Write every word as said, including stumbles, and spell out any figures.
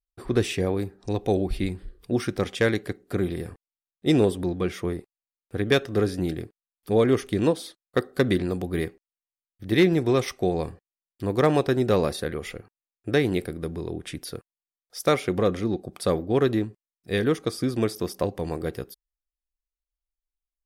Худощавый, лопоухий, уши торчали, как крылья. И нос был большой. Ребята дразнили. У Алешки нос, как кобель на бугре. В деревне была школа, но грамота не далась Алёше. Да и некогда было учиться. Старший брат жил у купца в городе, и Алешка с измальства стал помогать отцу.